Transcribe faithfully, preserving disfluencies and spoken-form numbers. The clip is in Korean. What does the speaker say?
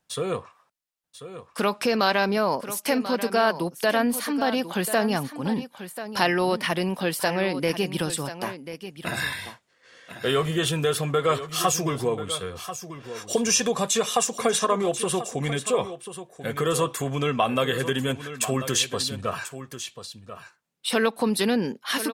그렇게 말하며 그렇게 스탠퍼드가 말하며 높다란 스탠퍼드가 산발이 걸상이 안고는 발로 다른 걸상을 내게 밀어주었다. 여기 계신 내 선배가 하숙을 구하고 있어요. 홈주 씨도 같이 하숙할 사람이 없어서 고민했죠? 그래서 두 분을 만나게 해드리면 좋을 듯 싶었습니다. 셜록 홈즈는 하숙